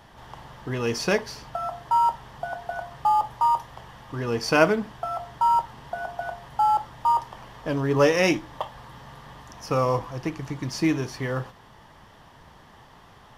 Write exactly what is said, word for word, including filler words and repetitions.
Relay six, relay seven, and relay eight. So I think if you can see this here,